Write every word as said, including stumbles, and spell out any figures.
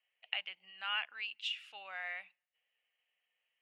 I did not reach for